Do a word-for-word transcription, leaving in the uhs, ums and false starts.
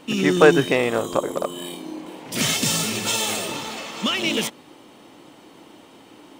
If you play this game, you know what I'm talking about. My name is...